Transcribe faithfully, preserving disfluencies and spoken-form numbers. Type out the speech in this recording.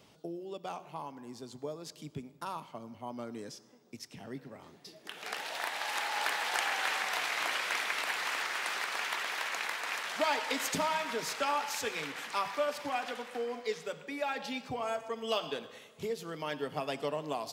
all about harmonies as well as keeping our home harmonious. It's Cary Grant. Right, it's time to start singing. Our first choir to perform is the B I G Choir from London. Here's a reminder of how they got on last.